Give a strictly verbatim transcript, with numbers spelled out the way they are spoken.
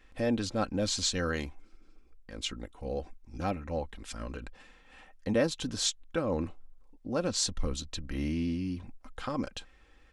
"Hand is not necessary," answered Nicole, not at all confounded. "And as to the stone, let us suppose it to be a comet."